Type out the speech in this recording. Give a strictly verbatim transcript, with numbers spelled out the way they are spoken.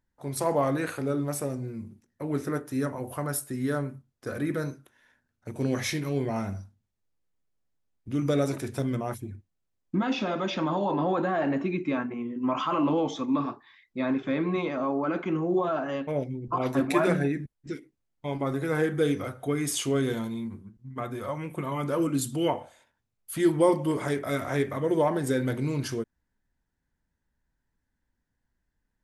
تكون صعبة عليه خلال مثلا أول ثلاث أيام أو خمس أيام تقريبا، هيكونوا وحشين قوي معانا. دول بقى لازم تهتم معاه فيهم. ماشي يا باشا، ما هو ما هو ده نتيجة يعني المرحلة اللي هو وصل لها، يعني فاهمني، ولكن هو آه، اه بعد صاحب كده وقال. هيبدأ اه بعد كده هيبدأ يبقى كويس شوية يعني. بعد أو ممكن أو بعد أول أسبوع في برضه هيبقى هيبقى برضه عامل زي المجنون شوية.